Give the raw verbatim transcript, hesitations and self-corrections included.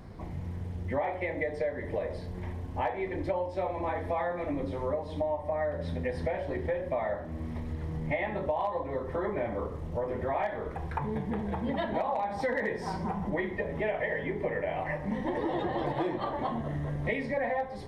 Dry chem gets every place. I've even told some of my firemen, when it's a real small fire, especially pit fire, hand the bottle to a crew member or the driver. No, I'm serious. We, you know, here, you put it out. He's going to have to